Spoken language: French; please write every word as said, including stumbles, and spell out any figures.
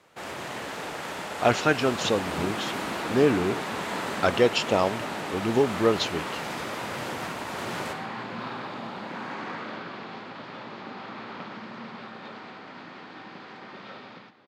Alfred Johnson Brooks naît le à Gagetown, au Nouveau-Brunswick.